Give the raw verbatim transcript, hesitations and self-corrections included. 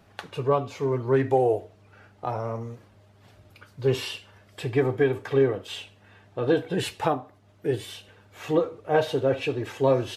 to run through and rebore um, this to give a bit of clearance. Now this, this pump is acid actually flows